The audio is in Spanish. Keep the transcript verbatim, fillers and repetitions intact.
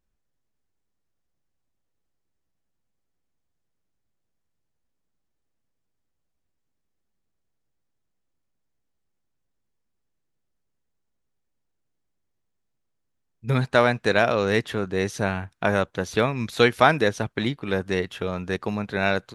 No estaba enterado, de hecho, de esa adaptación. Soy fan de esas películas, de hecho, de cómo entrenar a tu